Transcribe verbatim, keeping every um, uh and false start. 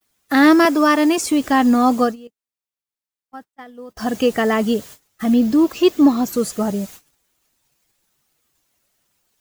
आमाद्वारा नै स्वीकार नगरिएको बच्चा लोथर्केका लागि हामी दुखित महसुस गर्यौं।